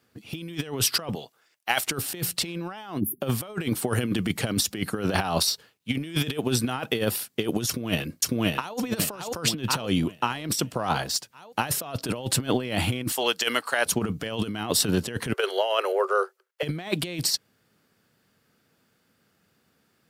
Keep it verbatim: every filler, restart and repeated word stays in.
He knew there was trouble. After fifteen rounds of voting for him to become Speaker of the House, you knew that it was not if, it was when. When. I will be the first person to tell you, I am surprised. I thought that ultimately a handful of Democrats would have bailed him out so that there could have been law and order. And Matt Gaetz